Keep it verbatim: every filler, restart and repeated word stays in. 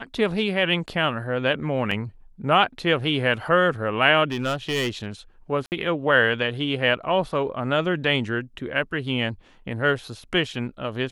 Not till he had encountered her that morning, not till he had heard her loud denunciations, was he aware that he had also another danger to apprehend in her suspicion of his